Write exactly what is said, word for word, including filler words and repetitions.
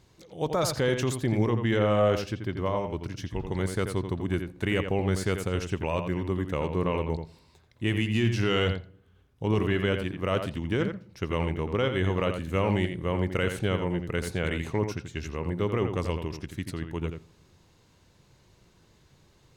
Otázka je, čo s tým urobia ešte tie dva alebo tri či koľko mesiacov, to bude tri a pol mesiaca ešte vlády Ľudovita Odora, lebo je vidieť, že Odor vie vrátiť úder, čo je veľmi dobré, vie ho vrátiť veľmi, veľmi trefne a veľmi presne a rýchlo, čo je tiež veľmi dobré. Ukázal to už, keď Ficovi poďak